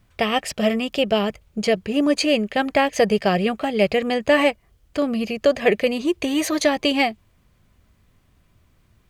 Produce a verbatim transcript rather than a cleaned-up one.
Tax भरने के बाद जब भी मुझे इनकम टैक्स अधिकारियों का लेटर मिलता है तो मेरी तो धड़कनें ही तेज हो जाती हैं।